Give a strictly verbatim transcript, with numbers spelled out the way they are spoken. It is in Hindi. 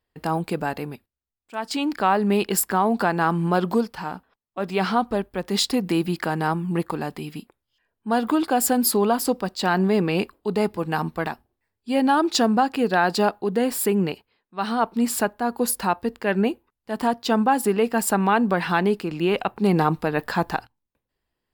मान्यताओं के बारे में। प्राचीन काल में इस गांव का नाम मरगुल था और यहाँ पर प्रतिष्ठित देवी का नाम मृकुला देवी। मरगुल का सन सोलह सौ पचानवे में उदयपुर नाम पड़ा। यह नाम चंबा के राजा उदय सिंह ने वहाँ अपनी सत्ता को स्थापित करने तथा चंबा जिले का सम्मान बढ़ाने के लिए अपने नाम पर रखा था।